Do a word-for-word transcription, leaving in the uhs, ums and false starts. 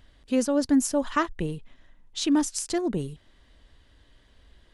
He has always been so happy. She must still be.